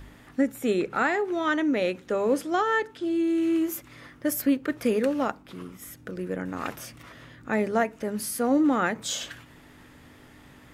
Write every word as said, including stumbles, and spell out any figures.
Let's see, I want to make those latkes, the sweet potato latkes, believe it or not. I like them so much.